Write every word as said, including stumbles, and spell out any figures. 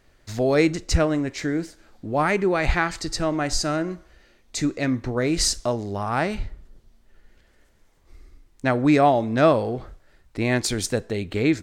avoid telling the truth? Why do I have to tell my son to embrace a lie? Now, we all know the answers that they gave